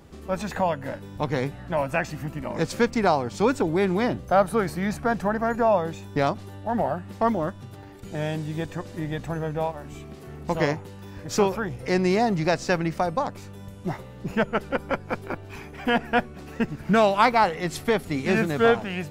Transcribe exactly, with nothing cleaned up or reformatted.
Let's just call it good. Okay. No, it's actually fifty dollars. It's fifty dollars, so it's a win-win. Absolutely. So you spend twenty-five dollars. Yeah. Or more. Or more. And you get you get twenty-five dollars. Okay. So, it's so free. In the end, you got seventy-five bucks. No, I got it. It's fifty, isn't it, Bob? It's fifty.